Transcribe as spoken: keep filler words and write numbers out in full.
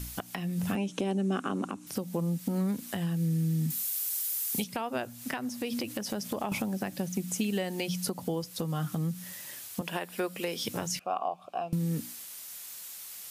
ähm, fange ich gerne mal an abzurunden. Ähm, ich glaube, ganz wichtig ist, was du auch schon gesagt hast, die Ziele nicht zu groß zu machen und halt wirklich, was ich war auch ähm,